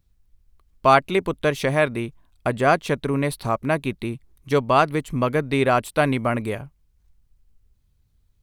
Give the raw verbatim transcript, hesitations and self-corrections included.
ਪਾਟਲੀਪੁੱਤਰ ਸ਼ਹਿਰ ਦੀ ਅਜਾਤਸ਼ਤਰੂ ਨੇ ਸਥਾਪਨਾ ਕੀਤੀ, ਜੋ ਬਾਅਦ ਵਿੱਚ ਮਗਧ ਦੀ ਰਾਜਧਾਨੀ ਬਣ ਗਿਆ।